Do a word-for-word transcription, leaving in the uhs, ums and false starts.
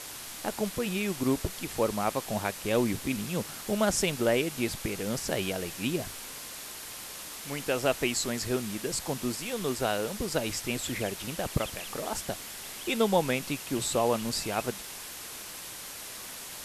Acompanhei o grupo que formava com Raquel e o filhinho uma assembleia de esperança e alegria. Muitas afeições reunidas conduziam-nos a ambos a extenso jardim da própria crosta, e no momento em que o sol anunciava